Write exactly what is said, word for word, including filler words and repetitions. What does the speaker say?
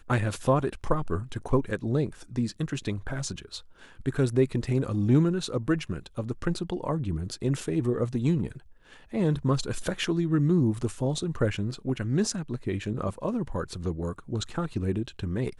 I have thought it proper to quote at length these interesting passages, because they contain a luminous abridgment of the principal arguments in favor of the Union, and must effectually remove the false impressions which a misapplication of other parts of the work was calculated to make.